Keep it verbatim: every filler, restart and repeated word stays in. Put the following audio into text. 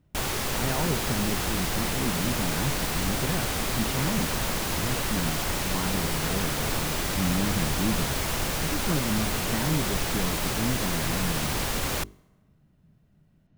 I always try to make sure that people who use an app and look it up and try it. Ask me why they're worried and learn how to do that. This is one of the most valuable skills that anybody learns.